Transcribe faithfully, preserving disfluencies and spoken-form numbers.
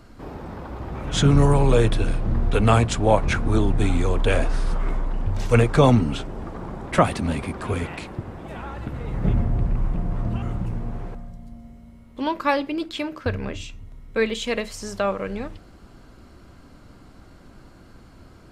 Sooner or later, the Night's Watch will be your death. When it comes, try to make it quick. Bunun kalbini kim kırmış? Böyle şerefsiz davranıyor.